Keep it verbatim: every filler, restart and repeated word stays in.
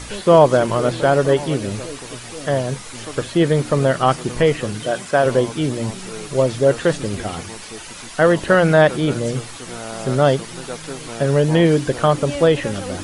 saw them on a Saturday evening, and, perceiving from their occupation that Saturday evening was their trysting time, I returned that evening, tonight, and renewed the contemplation of them.